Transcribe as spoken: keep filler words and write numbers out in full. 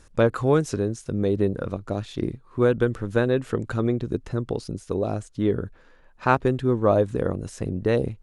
By a coincidence, the maiden of Akashi, who had been prevented from coming to the temple since the last year, happened to arrive there on the same day.